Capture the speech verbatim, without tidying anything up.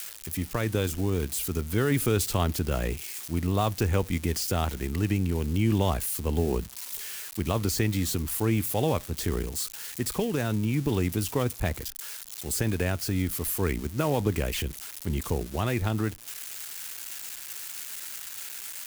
If you prayed those words for the very first time today, we'd love to help you get started in living your new life for the Lord. We'd love to send you some free follow-up materials. It's called our New Believers Growth Packet. We'll send it out to you for free with no obligation when you call one eight hundred